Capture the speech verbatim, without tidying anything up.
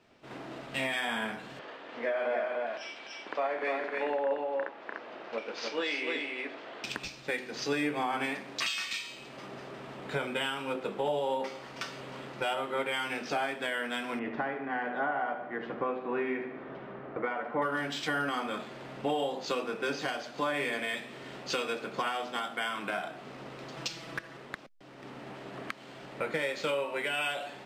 And you got a five eighths bowl with a sleeve. Take the sleeve on it, come down with the bolt. That'll go down inside there, and then when you tighten that up, you're supposed to leave about a quarter inch turn on the bolt so that this has play in it, so that the plow's not bound up. Okay, so we got